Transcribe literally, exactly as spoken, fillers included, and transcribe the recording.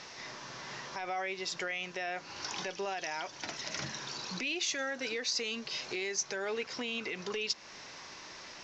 I've already just drained the, the blood out. Be sure that your sink is thoroughly cleaned and bleached.